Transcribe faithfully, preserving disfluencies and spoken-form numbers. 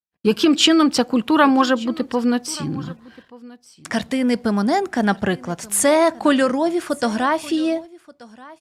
Яким чином ця культура може бути повноцінна? Картини Пимоненка, наприклад, це кольорові фотографії